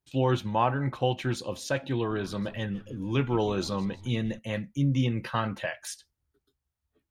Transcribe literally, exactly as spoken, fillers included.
explores modern cultures of secularism and liberalism in an Indian context.